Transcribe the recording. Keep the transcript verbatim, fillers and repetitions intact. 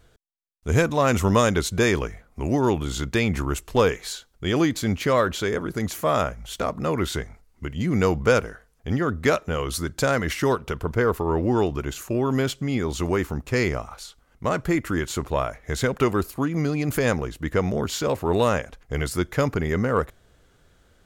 The headlines remind us daily, the world is a dangerous place. The elites in charge say everything's fine, stop noticing. But you know better, and your gut knows that time is short to prepare for a world that is four missed meals away from chaos. My Patriot Supply has helped over three million families become more self-reliant and is the company America